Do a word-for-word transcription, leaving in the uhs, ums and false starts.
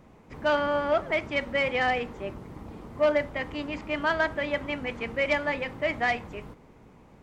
Коли чебиряйчик, коли б такі ніжки мала, то я б ними чебиряла, як той зайчик.